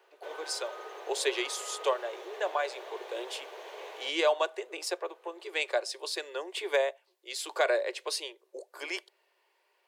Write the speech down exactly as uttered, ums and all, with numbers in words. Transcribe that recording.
conversão. Ou seja, isso se torna ainda mais importante e é uma tendência para o ano que vem, cara. Se você não tiver isso, cara, é tipo assim, o clique